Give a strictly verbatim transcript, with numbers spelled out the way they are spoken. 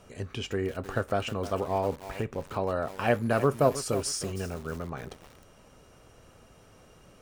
industry of professionals that were all people of color, I have never felt so seen in a room in my